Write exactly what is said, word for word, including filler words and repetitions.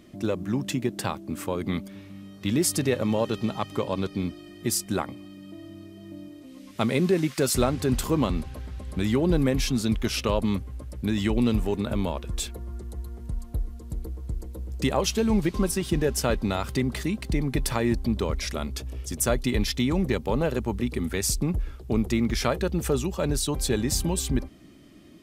blutige Taten folgen. Die Liste der ermordeten Abgeordneten ist lang. Am Ende liegt das Land in Trümmern. Millionen Menschen sind gestorben, Millionen wurden ermordet. Die Ausstellung widmet sich in der Zeit nach dem Krieg dem geteilten Deutschland. Sie zeigt die Entstehung der Bonner Republik im Westen und den gescheiterten Versuch eines Sozialismus mit